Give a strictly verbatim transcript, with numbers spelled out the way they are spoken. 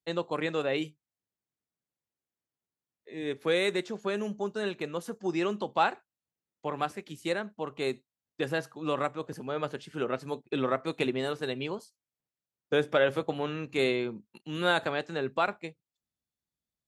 yendo corriendo de ahí. Eh, fue, de hecho, fue en un punto en el que no se pudieron topar, por más que quisieran, porque ya sabes lo rápido que se mueve Master Chief y lo rápido, lo rápido que elimina a los enemigos. Entonces, para él fue como un, que, una caminata en el parque.